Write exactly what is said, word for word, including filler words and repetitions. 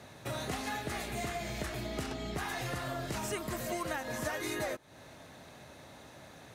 sinkufuna nizalile